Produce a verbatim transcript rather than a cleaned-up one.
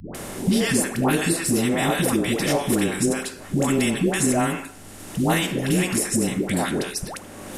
Hier sind alle Systeme alphabetisch aufgelistet, von denen bislang ein Ringsystem bekannt ist.